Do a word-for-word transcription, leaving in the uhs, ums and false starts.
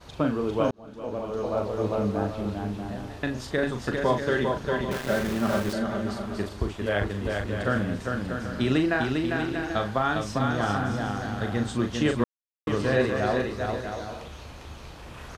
It's playing really well. And scheduled for twelve thirty, thirty, you know how this, you know how this gets pushed back and back and tournament, tournament. Elena, Elena Avancinian against Lucia Rossetti.